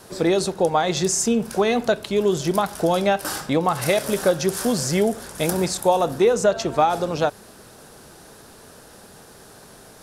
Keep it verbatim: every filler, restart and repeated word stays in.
Preso com mais de cinquenta quilos de maconha e uma réplica de fuzil em uma escola desativada no Jardim.